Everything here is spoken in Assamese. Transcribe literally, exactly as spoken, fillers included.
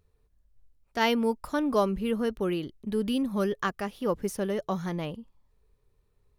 তাই মুখখন গম্ভীৰ হৈ পৰিল দুদিন হল আকাশী অফিচলৈ অহা নাই